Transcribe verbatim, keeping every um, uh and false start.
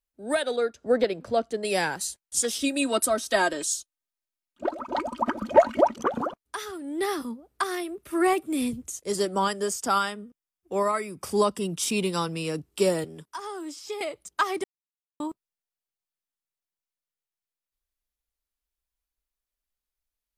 Red alert, we're getting clucked in the ass. Sashimi, what's our status? Oh no, I'm pregnant. Is it mine this time? Or are you clucking cheating on me again? Oh shit, I don't know.